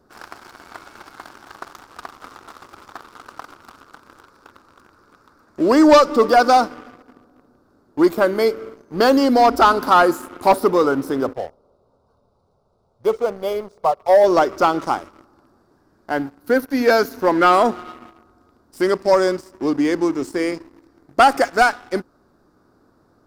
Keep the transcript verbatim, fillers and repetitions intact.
We work together, we can make many more Zhang Kais possible in Singapore. Different names, but all like Zhang Kai. And fifty years from now, Singaporeans will be able to say, back at that